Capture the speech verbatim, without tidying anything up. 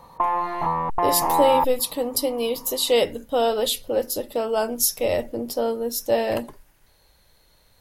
This cleavage continues to shape the Polish political landscape until this day.